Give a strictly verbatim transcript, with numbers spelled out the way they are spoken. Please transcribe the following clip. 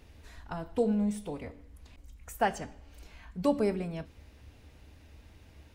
э, томную историю. Кстати, до появления